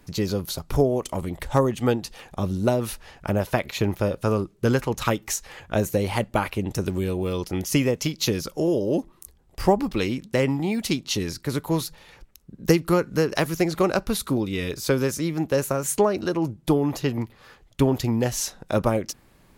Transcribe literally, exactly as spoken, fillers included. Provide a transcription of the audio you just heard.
messages of support, of encouragement, of love and affection for, for the, the little tykes as they head back into the real world and see their teachers, or probably their new teachers, because of course they've got the, everything's gone up a school year, so there's even there's that slight little daunting dauntingness about